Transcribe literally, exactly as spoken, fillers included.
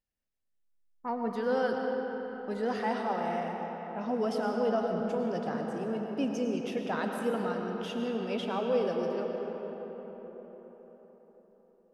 啊，我觉得我觉得还好哎。然后我喜欢味道很重的炸鸡，因为毕竟你吃炸鸡了嘛，你吃那种没啥味的，我就